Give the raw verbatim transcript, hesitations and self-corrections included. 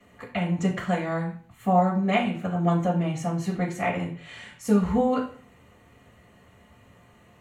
and declare for May, for the month of May. So I'm super excited. So who